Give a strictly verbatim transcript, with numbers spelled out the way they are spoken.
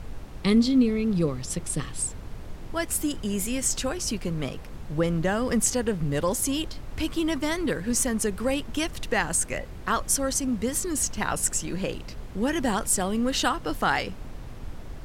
Engineering your success. What's the easiest choice you can make? Window instead of middle seat? Picking a vendor who sends a great gift basket? Outsourcing business tasks you hate? What about selling with Shopify?